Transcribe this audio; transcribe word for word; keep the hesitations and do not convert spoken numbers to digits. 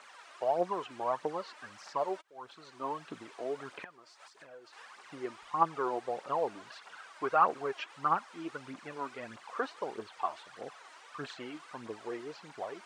all those marvelous and subtle forces known to the older chemists as the imponderable elements, without which not even the inorganic crystal is possible, proceed from the rays of light